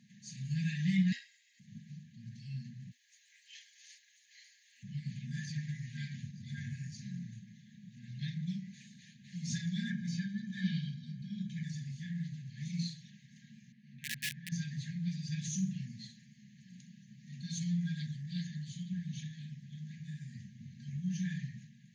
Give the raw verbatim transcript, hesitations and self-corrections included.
所谓的力量，我们在前面比较快的是，能够不相关的不相关的很多que les eligieron nuestro país, esa elección pasa a ser su país. Entonces son de la jornada que nosotros nos llena realmente de orgullo y